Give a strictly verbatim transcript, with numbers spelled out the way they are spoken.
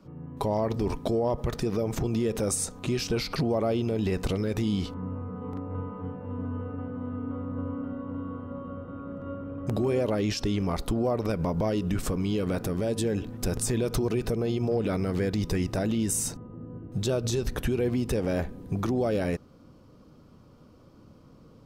Ka ardhur koha për t'i dhënë fundjetës, kishte shkruar ai në letrën e tij. Guerra ishte i martuar dhe baba i dy fëmijëve të vegjël, të cilët u rritën në Imola në veri të Italisë. Gjatë gjithë këtyre viteve, gruaja e